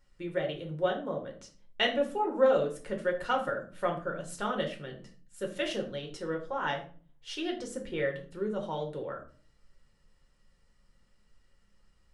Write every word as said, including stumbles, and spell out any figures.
Be ready in one moment. And before Rose could recover from her astonishment sufficiently to reply, she had disappeared through the hall door.